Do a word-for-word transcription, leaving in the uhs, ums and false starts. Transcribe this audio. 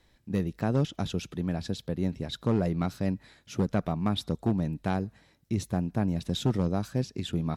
dedicados a sus primeras experiencias con la imagen, su etapa más documental, instantáneas de sus rodajes y su imagen